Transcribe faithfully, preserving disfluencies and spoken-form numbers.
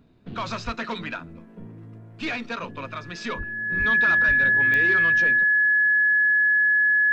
Cosa state combinando? Chi ha interrotto la trasmissione? Non te la prendere con me, io non c'entro.